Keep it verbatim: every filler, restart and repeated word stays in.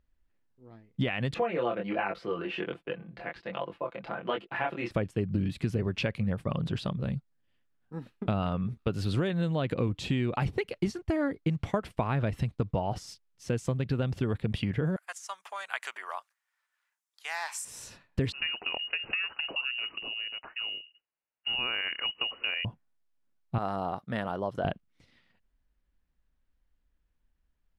Right. Yeah, and in twenty eleven, you absolutely should have been texting all the fucking time. Like, half of these fights they'd lose because they were checking their phones or something. um, but this was written in, like, oh two. I think, isn't there, in part five, I think the boss says something to them through a computer at some point? I could be wrong. Yes. There's... Uh, man, I love that.